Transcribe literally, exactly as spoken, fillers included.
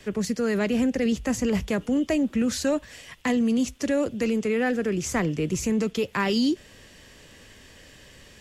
a propósito de varias entrevistas en las que apunta incluso al ministro del Interior, Álvaro Elizalde, diciendo que ahí